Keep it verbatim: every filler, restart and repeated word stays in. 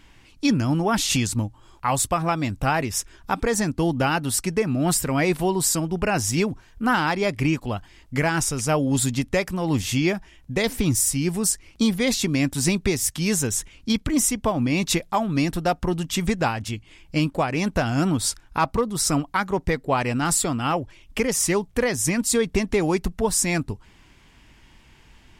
e não no achismo. Aos parlamentares, apresentou dados que demonstram a evolução do Brasil na área agrícola, graças ao uso de tecnologia, defensivos, investimentos em pesquisas e, principalmente, aumento da produtividade. Em quarenta anos, a produção agropecuária nacional cresceu trezentos e oitenta e oito por cento.